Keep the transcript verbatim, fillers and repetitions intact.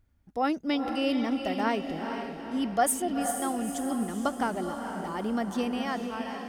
ಅಪಾಯಿಂಟ್ಮೆಂಟ್‌ಗೆ ನಂಗ್ ತಡ ಆಯ್ತು. ಈ ಬಸ್ ಸರ್ವಿಸ್‌ನ ಒಂಚೂರೂ ನಂಬಕ್ಕಾಗಲ್ಲ, ದಾರಿ ಮಧ್ಯೆನೇ ಅದ್ ಹಾಳಾಯ್ತು.